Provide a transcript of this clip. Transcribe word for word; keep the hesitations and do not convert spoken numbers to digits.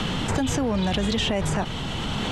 Дистанционно разрешается